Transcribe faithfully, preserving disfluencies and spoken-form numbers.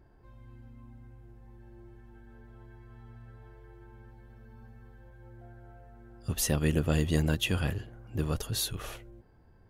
Observez le va-et-vient naturel de votre souffle.